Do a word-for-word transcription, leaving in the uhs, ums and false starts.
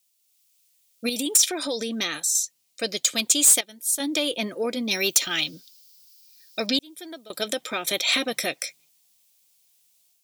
Readings for Holy Mass for the twenty-seventh Sunday in Ordinary Time. A reading from the book of the prophet Habakkuk.